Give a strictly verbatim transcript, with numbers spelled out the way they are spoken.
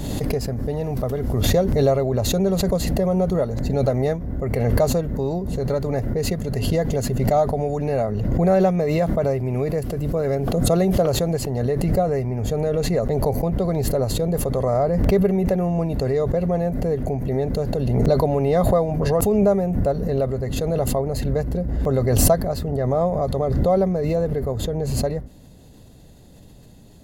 que desempeñan un papel crucial en la regulación de los ecosistemas naturales, sino también porque en el caso del pudú se trata de una especie protegida clasificada como vulnerable. Una de las medidas para disminuir este tipo de eventos son la instalación de señalética de disminución de velocidad, en conjunto con instalación de fotorradares que permitan un monitoreo permanente del cumplimiento de estos límites. La comunidad juega un rol fundamental en la protección de la fauna silvestre, por lo que el S A C hace un llamado a tomar todas las medidas de precaución necesarias